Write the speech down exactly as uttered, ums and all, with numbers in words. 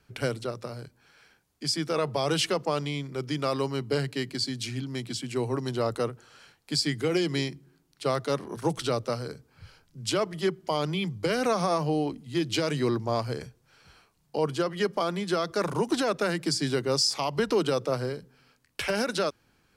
ٹھہر جاتا ہے۔ اسی طرح بارش کا پانی ندی نالوں میں بہہ کے کسی جھیل میں، کسی جوہڑ میں جا کر، کسی گڑھے میں جا کر رک جاتا ہے۔ جب یہ پانی بہہ رہا ہو یہ جری الماء ہے، اور جب یہ پانی جا کر رک جاتا ہے کسی جگہ، ثابت ہو جاتا ہے، ٹھہر جاتا ہے،